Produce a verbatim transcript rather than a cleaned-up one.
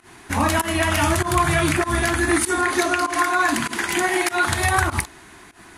Ai, ai, ai, ai, nu mai ai, nu mai ai, nu mai ai, nu mai ai, nu mai ai,